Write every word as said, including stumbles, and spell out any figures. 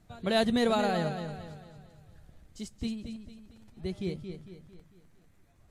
बड़े अजमेर वाला आया चिश्ती देखिए